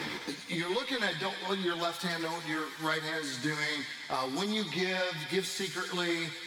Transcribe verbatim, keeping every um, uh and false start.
You're looking at don't what your left hand know what your right hand is doing. Uh, when you give, give secretly.